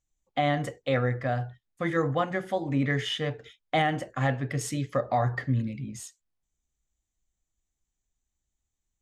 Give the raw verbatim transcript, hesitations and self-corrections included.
and Erica for your wonderful leadership and advocacy for our communities.